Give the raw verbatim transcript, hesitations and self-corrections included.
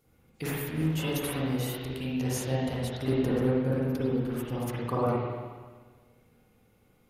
If you just finished speaking the sentence, click the red button below to stop recording.